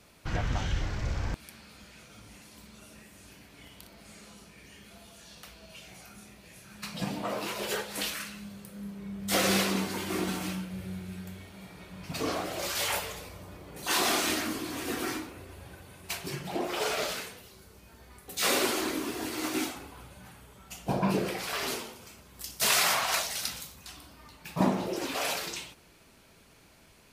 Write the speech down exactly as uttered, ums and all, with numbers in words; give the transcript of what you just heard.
จัดมา